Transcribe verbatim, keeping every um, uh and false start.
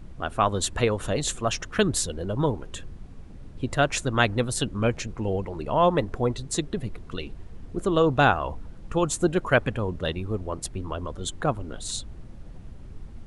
My father's pale face flushed crimson in a moment. He touched the magnificent merchant lord on the arm and pointed significantly, with a low bow, towards the decrepit old lady who had once been my mother's governess.